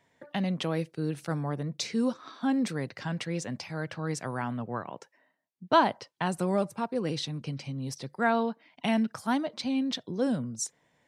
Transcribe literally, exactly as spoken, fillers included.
and enjoy food from more than two hundred countries and territories around the world. But as the world's population continues to grow and climate change looms,